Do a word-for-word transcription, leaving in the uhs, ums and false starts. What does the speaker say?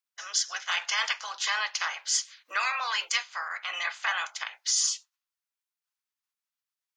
with identical genotypes normally differ in their phenotypes.